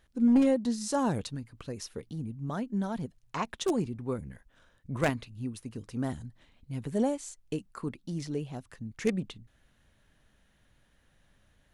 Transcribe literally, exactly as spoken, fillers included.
The mere desire to make a place for Enid might not have actuated Werner, granting he was the guilty man. Nevertheless, it could easily have contributed.